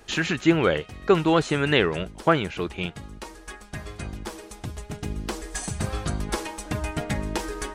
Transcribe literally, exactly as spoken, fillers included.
时事经纬，更多新闻内容，欢迎收听。